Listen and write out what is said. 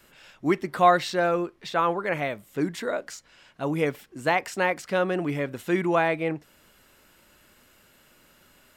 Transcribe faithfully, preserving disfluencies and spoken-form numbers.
With the car show, Sean, we're going to have food trucks. Uh, we have Zach Snacks coming. We have the food wagon.